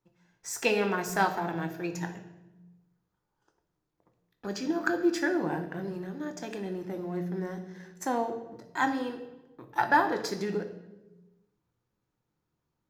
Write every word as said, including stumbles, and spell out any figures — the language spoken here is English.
scam myself out of my free time. But you know, it could be true. I, I mean, I'm not taking anything away from that. So, I mean, about a to-do